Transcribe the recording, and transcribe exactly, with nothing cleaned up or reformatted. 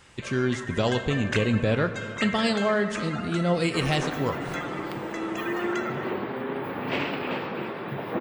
Is developing and getting better, and by and large, and you know, it, it hasn't worked.